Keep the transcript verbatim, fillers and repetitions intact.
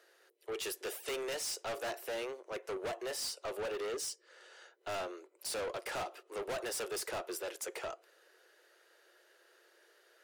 which is the thingness of that thing, like the whatness of what it is. Um, so a cup, the whatness of this cup is that it's a cup.